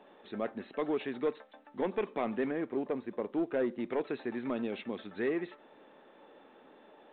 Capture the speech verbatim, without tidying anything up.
Ir atnesis pagošais gads, gan par pandēmiju, protams, ir par to, ka I T procesi ir izmainījuši mūsu dzīves.